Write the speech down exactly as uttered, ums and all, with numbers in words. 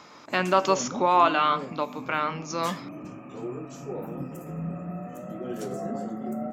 È andato a scuola dopo pranzo.